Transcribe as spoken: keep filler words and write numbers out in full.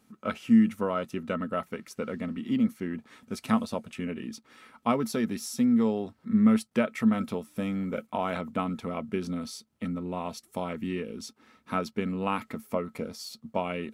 a huge variety of demographics that are going to be eating food, there's countless opportunities. I would say the single most detrimental thing that I have done to our business in the last five years has been lack of focus by